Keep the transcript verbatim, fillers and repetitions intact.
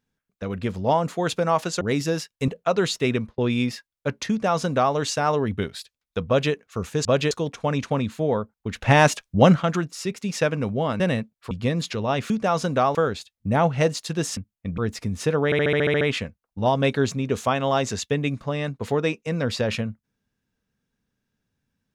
that would give law enforcement officers raises and other state employees a two thousand dollars salary boost. The budget for fiscal twenty twenty-four, which passed one hundred sixty-seven to one Senate, begins July two thousand first, now heads to the Senate and for its consideration. Lawmakers need to finalize a spending plan before they end their session.